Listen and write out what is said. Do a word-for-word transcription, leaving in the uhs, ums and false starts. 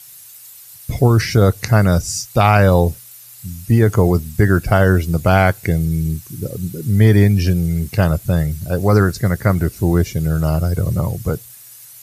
Porsche kind of style vehicle with bigger tires in the back and mid-engine kind of thing. Whether it's going to come to fruition or not, I don't know. But